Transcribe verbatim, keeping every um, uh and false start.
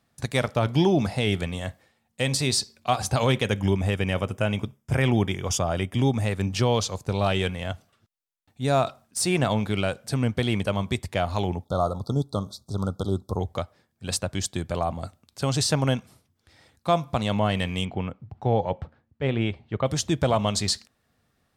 sitä kertaa Gloomhavenia. En siis a, sitä oikeaa Gloomhavenia, vaan tätä niinku preludiosaa, eli Gloomhaven Jaws of the Lionia. Ja siinä on kyllä semmoinen peli, mitä mä oon pitkään halunnut pelata, mutta nyt on semmoinen peliporukka, millä sitä pystyy pelaamaan. Se on siis semmoinen kampanjamainen niin kuin co-op-peli, joka pystyy pelaamaan siis